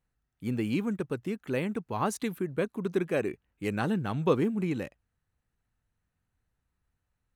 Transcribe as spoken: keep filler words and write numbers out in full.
இந்த ஈவென்ட்ட பத்தி client positive feedback குடுத்திருக்காரு, என்னால நம்பவே முடியல.